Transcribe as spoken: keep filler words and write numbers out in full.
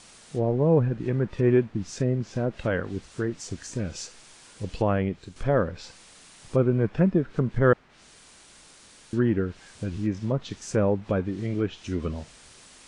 Boileau had imitated the same satire with great success, applying it to Paris, but an attentive comparison shows the reader that he is much excelled by the English Juvenal.